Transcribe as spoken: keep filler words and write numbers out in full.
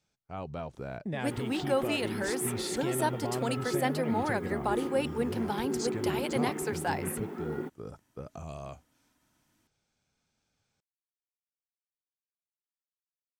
How about that? Now, with Wegovy at Hers, lose up to twenty percent or more of your body weight when combined with diet and exercise. Put the, the, the, uh...